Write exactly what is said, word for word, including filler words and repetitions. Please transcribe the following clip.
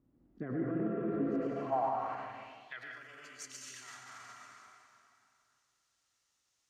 Everybody, please keep calm. Everybody, please keep calm.